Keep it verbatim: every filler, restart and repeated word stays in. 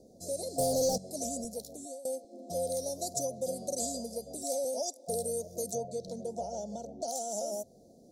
तेरे नैन लकलीन जट्टिए तेरे लेंदे चोबर ड्रीम जट्टिए ओ तेरे उत्ते जोगे पिंड वाला मरदा